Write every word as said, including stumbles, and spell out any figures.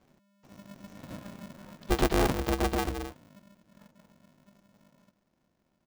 Эдуарду благодарны.